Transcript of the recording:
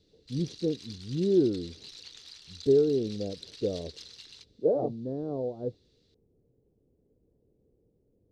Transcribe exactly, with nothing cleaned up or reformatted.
You spent years burying that stuff. Yeah. And now I